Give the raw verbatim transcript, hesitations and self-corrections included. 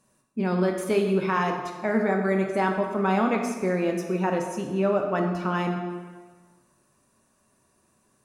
You know, let's say you had, I remember an example from my own experience. We had a C E O at one time